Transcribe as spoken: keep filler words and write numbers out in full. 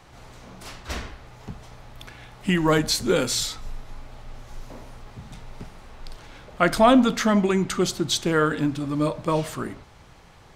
He writes this: I climbed the trembling, twisted stair into the belfry.